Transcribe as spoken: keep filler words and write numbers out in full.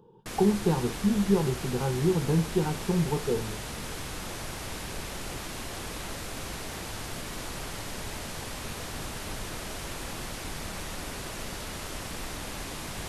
conserve plusieurs de ses gravures d'inspiration bretonne.